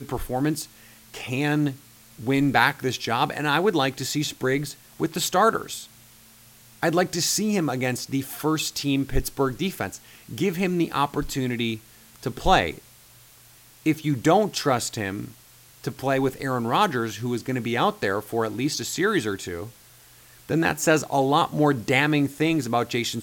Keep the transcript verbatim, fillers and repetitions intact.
performance can win back this job, and I would like to see Spriggs with the starters. I'd like to see him against the first-team Pittsburgh defense. Give him the opportunity to play. If you don't trust him to play with Aaron Rodgers, who is going to be out there for at least a series or two, then that says a lot more damning things about Jason